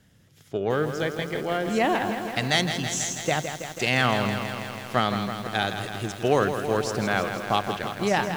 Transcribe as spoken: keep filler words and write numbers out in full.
Forbes, I think it was. Yeah. And then he stepped down from uh, his board, forced him out of Papa John's. Yeah.